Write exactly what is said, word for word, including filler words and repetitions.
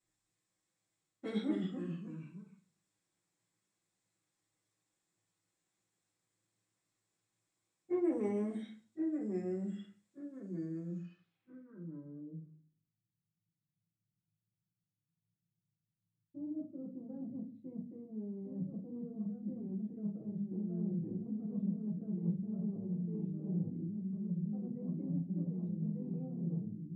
Hı Hı hı. hı, hı hı. Hımm. Hımm. Hımm. Hımm. Sonrasında ben pek şey sevmiyorum yani kafamı yormak istemiyorum. Sürekli araştırmalar yapıyorum. Bana şunu mesela değiştirmen lazım, değiştiriyorum. Ama denk gelirse değiştireceğim zaman bir bakıyorum.